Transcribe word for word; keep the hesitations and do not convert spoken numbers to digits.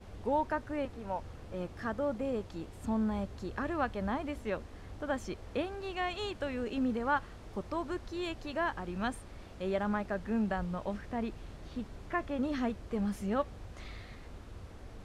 合格駅も、えー、門出駅、そんな駅あるわけないですよ。ただし縁起がいいという意味では寿駅があります。えー、やらまいか軍団のお二人引っ掛けに入ってますよ。